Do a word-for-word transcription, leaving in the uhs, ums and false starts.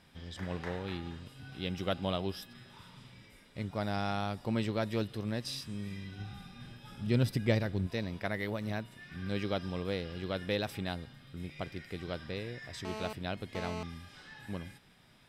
És molt bo i, i hem jugat molt a gust. En quant a com he jugat jo el torneig, jo no estic gaire content, encara que he guanyat, no he jugat molt bé, he jugat bé la final. L'únic partit que he jugat bé ha sigut la final perquè era un, bueno,